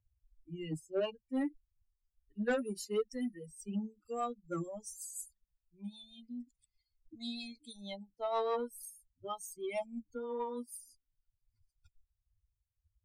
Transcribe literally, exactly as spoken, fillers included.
y de suerte los billetes de cinco, dos, mil, mil quinientos, doscientos,